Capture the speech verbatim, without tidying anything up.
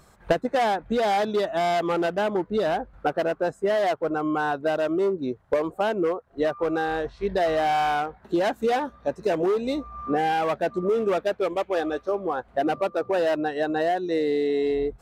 Katika pia hali ya uh, mwanadamu pia makaratasi haya yako na madhara mengi. Kwa mfano yako na shida ya kiafya katika mwili, na wakati mwingi wakati ambapo yanachomwa yanapata kuwa yana, yana yale